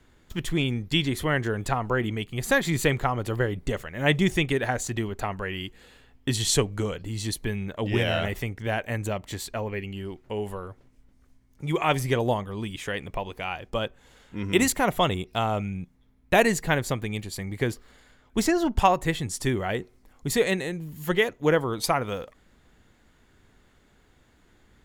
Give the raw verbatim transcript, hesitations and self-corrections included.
between D J Swearinger and Tom Brady making essentially the same comments are very different. And I do think it has to do with Tom Brady is just so good. He's just been a winner, yeah. and I think that ends up just elevating you over. You obviously get a longer leash, right, in the public eye. But mm-hmm. it is kind of funny. Um, that is kind of something interesting because we say this with politicians too, right? We say, and, and forget whatever side of the